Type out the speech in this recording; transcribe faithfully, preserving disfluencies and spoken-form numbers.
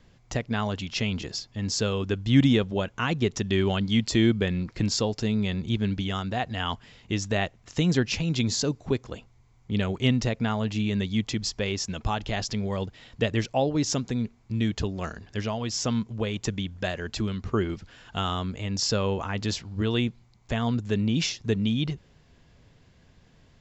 technology changes. And so the beauty of what I get to do on YouTube and consulting and even beyond that now is that things are changing so quickly, you know, in technology, in the YouTube space, in the podcasting world, that there's always something new to learn. There's always some way to be better, to improve. Um, and so I just really found the niche, the need